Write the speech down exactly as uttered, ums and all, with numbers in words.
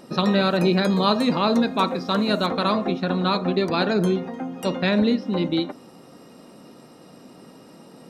सामने आ रही है। माजी हाल में पाकिस्तानी अदाकाराओं की शर्मनाक वीडियो वायरल हुई तो फैमिलीज ने भी